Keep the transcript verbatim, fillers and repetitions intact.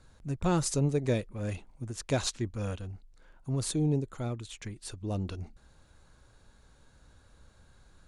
They passed under the gateway with its ghastly burden, and were soon in the crowded streets of London.